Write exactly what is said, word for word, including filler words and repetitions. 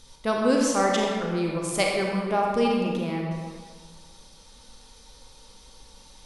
Don't move, Sergeant, or you will set your wound off bleeding again.